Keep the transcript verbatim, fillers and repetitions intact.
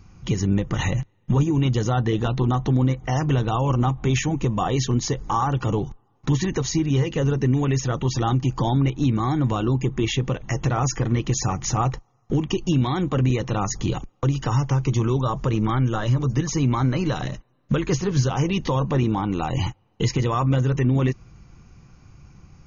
के जिम्मे पर है, वही उन्हें जजा देगा। तो ना तुम उन्हें ऐब लगाओ और ना पेशों के बाइस उनसे आर करो। दूसरी तफसीर यह है कि हजरत नूह अलैहिस्सलाम की कौम ने ईमान वालों के पेशे पर एतराज करने के साथ साथ उनके ईमान पर भी एतराज किया और ये कहा था कि जो लोग आप पर ईमान लाए हैं वो दिल से ईमान नहीं लाए बल्कि सिर्फ जाहिरी तौर पर ईमान लाए हैं। इसके जवाब में हजरत नूह